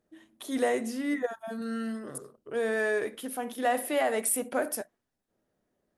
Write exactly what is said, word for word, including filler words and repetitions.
qu'il a dû, euh, euh, qu'il, enfin, qu'il a fait avec ses potes.